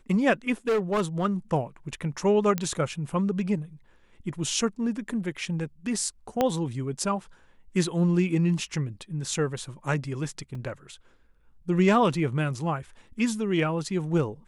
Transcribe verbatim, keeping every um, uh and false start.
And yet, if there was one thought which controlled our discussion from the beginning, it was certainly the conviction that this causal view itself is only an instrument in the service of idealistic endeavors. The reality of man's life is the reality of will,